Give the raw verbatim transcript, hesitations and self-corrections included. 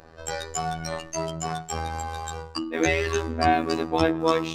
There is a man with a white, white